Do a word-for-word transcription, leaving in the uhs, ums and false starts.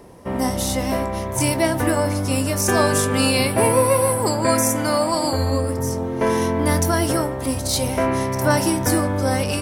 Дышать тебя в легкие, сложные и уснуть на твоем плече, в твоей теплой